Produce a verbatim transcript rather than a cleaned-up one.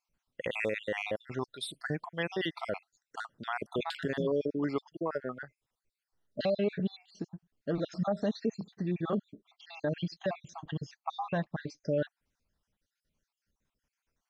É, é um jogo que eu super recomendo aí, cara. Na época que ganhou o jogo do ano, né? É, eu vi isso. Eu gosto bastante desse tipo de jogo, porque a inspiração principal, né, com a história.